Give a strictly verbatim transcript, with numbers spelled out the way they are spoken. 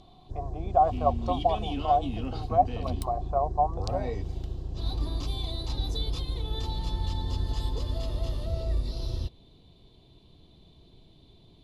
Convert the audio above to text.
Indeed, I felt somewhat inclined to congratulate myself on the right.